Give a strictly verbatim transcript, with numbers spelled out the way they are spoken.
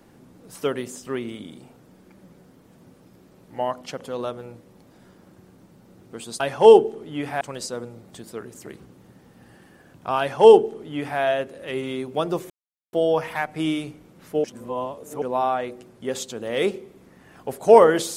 thirty-three. Mark chapter eleven, verses. I hope you had twenty-seven to thirty-three. I hope you had a wonderful, happy fourth of July yesterday. Of course,